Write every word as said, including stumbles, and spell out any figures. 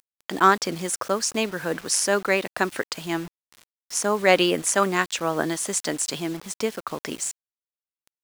An aunt in his close neighborhood was so great a comfort to him, so ready and so natural an assistance to him in his difficulties.